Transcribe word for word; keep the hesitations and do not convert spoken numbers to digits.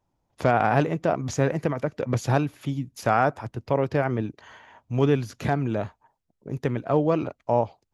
فهل انت بس هل انت محتاج ت- بس هل في ساعات هتضطر تعمل موديلز كامله انت من الاول؟ اه.